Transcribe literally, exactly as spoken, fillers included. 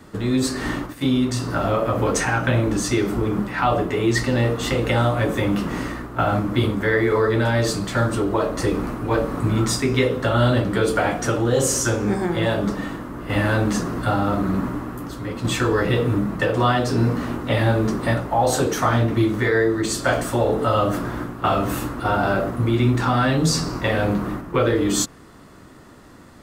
News feeds uh, of what's happening to see if we how the day's going to shake out. I think um, being very organized in terms of what to what needs to get done and goes back to lists and mm-hmm. and and um, just making sure we're hitting deadlines and and and also trying to be very respectful of of uh, meeting times and whether you